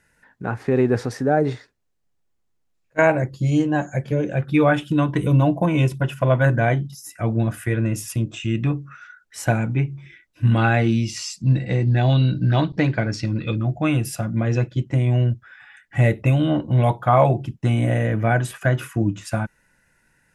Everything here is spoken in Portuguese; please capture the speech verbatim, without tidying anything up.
na feira aí da sua cidade? Cara, aqui, na, aqui, eu- aqui eu acho que não tem, eu não conheço, para te falar a verdade, se- alguma feira nesse sentido, sabe? Mas é, não, não tem, cara, assim, eu, eu não conheço, sabe? Mas aqui tem um, é, tem um, um local que tem é, vários fast food, sabe?